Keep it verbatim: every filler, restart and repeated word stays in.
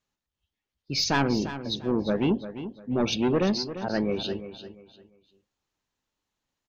Qui savi es vulga dir, molts llibres ha de llegir.